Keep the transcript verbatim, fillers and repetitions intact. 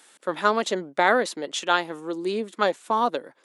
From how much embarrassment should I have relieved my father,